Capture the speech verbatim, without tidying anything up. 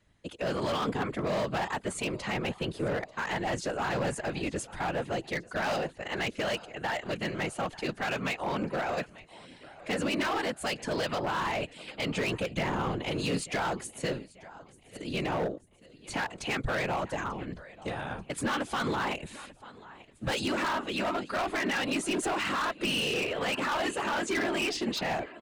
like, it was a little uncomfortable, but at the same time, I think you were, and as just I was of you, just proud of like your growth, and I feel like that within myself too, proud of my own growth, because we know what it's like to live a lie and drink it down and use drugs to, you know, ta- tamper it all down. Yeah, it's not a fun life. But you have you have a girlfriend now, and you seem so happy. Like, how is how is your relationship?